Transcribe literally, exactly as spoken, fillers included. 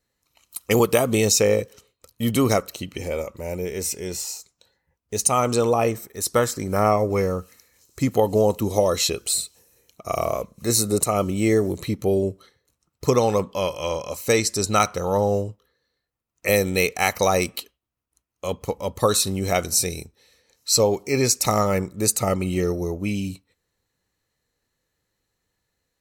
And with that being said, you do have to keep your head up, man. It's, it's, it's times in life, especially now where people are going through hardships. Uh, this is the time of year when people put on a, a, a face that's not their own and they act like a, a person you haven't seen. So it is time, this time of year where we